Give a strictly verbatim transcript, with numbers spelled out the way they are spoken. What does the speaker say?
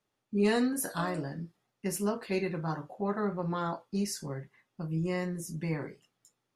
Yens Island is located about a quarter of a mile eastward of Yens Berry.